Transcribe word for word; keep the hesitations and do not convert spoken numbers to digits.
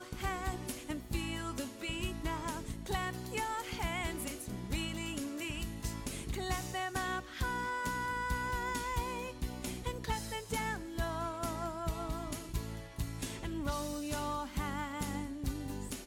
Hands and feel the beat now. Clap your hands, it's really neat. Clap them up high and clap them down low. And roll your hands